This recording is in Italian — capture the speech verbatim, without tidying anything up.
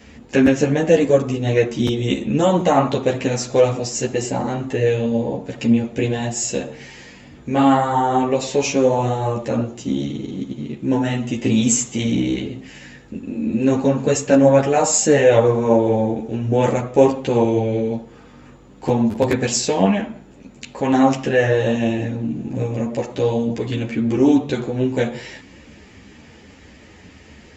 Tendenzialmente ricordi negativi, non tanto perché la scuola fosse pesante o perché mi opprimesse, ma lo associo a tanti momenti tristi. No, con questa nuova classe avevo un buon rapporto con poche persone, con altre un, un rapporto un pochino più brutto e comunque